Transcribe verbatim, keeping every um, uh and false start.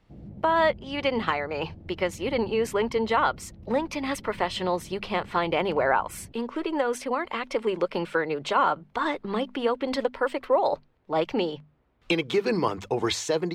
But you didn't hire me because you didn't use LinkedIn Jobs. LinkedIn has professionals you can't find anywhere else, including those who aren't actively looking for a new job, but might be open to the perfect role, like me. In a given month, over seventy